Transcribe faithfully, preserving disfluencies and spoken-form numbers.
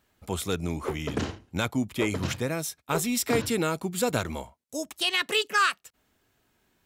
poslednú chvíľu. Nakúpte ich už teraz a získajte nákup zadarmo. Kúpte napríklad